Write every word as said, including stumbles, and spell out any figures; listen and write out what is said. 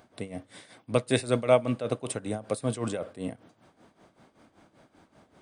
होती हैं। बच्चे से जब बड़ा बनता है तो कुछ हड्डियाँ आपस में जुड़ जाती हैं।